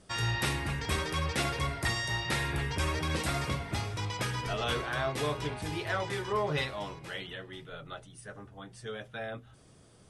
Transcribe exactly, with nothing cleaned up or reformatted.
Hello and welcome to the Albion Roar here on Radio Reverb ninety-seven point two F M.